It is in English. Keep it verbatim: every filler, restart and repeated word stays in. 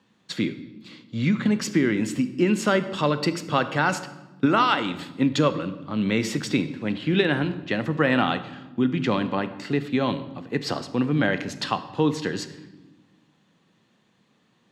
For you. You can experience the Inside Politics podcast live in Dublin on May sixteenth, when Hugh Linehan, Jennifer Bray and I will be joined by Cliff Young of Ipsos, one of America's top pollsters,